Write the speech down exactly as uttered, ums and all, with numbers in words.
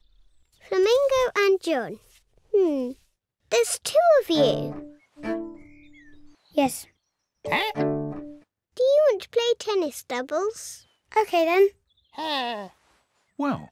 Flamingo and John. Hmm. There's two of you. Yes. Huh? Do you want to play tennis doubles? OK, then. Uh. Well,